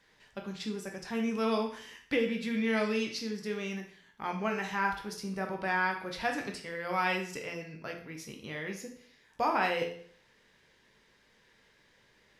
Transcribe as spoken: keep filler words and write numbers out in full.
Like when she was like a tiny little baby junior elite, she was doing um, one and a half twisting double back, which hasn't materialized in like recent years. But